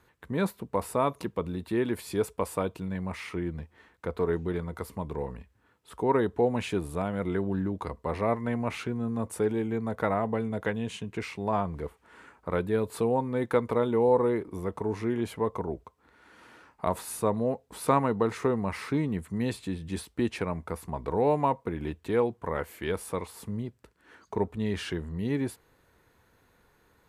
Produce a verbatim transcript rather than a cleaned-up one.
К месту посадки подлетели все спасательные машины, которые были на космодроме. Скорые помощи замерли у люка, пожарные машины нацелили на корабль наконечники шлангов, радиационные контролеры закружились вокруг. А в, само, в самой большой машине вместе с диспетчером космодрома прилетел профессор Смит, крупнейший в мире